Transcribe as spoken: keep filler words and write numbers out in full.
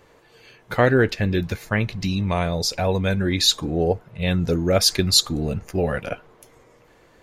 Carter attended the Frank D. Miles Elementary School and the Ruskin School in Florida.